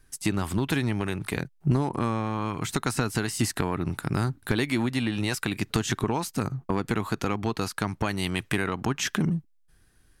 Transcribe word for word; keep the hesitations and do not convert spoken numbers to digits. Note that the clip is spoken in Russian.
на внутреннем рынке. Ну, э, что касается российского рынка, да, коллеги выделили несколько точек роста. Во-первых, это работа с компаниями-переработчиками.